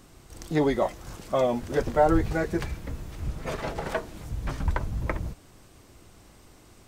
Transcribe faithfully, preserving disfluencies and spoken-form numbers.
Here we go. Um, we got the battery connected.